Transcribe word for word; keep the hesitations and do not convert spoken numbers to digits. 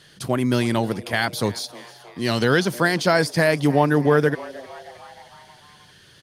twenty million over the cap. So it's, you know, there is a franchise tag. You wonder where they're going.